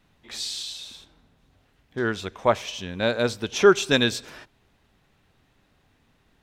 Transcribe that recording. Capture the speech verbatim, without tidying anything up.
Here's a question. As the church then is